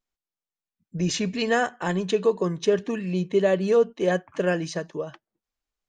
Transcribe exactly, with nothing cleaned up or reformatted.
Diziplina anitzeko kontzertu literario teatralizatua.